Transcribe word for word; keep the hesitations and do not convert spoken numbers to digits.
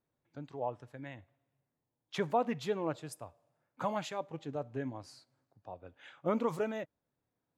pentru o altă femeie. Ceva de genul acesta. Cam așa a procedat Demas cu Pavel. Într-o vreme,